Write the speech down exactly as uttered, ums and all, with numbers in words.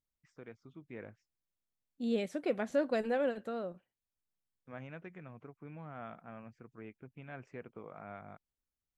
Historias tú supieras. ¿Y eso qué pasó? Cuéntamelo todo. Imagínate que nosotros fuimos a, a nuestro proyecto final, ¿cierto?